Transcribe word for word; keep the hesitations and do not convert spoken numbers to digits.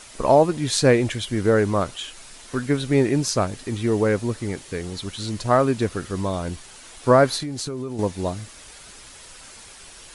but all that you say interests me very much, for it gives me an insight into your way of looking at things, which is entirely different from mine, for I have seen so little of life.